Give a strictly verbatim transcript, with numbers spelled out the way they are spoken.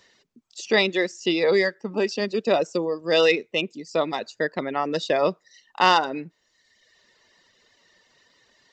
strangers to you. You're a complete stranger to us. So we're really, thank you so much for coming on the show. Um,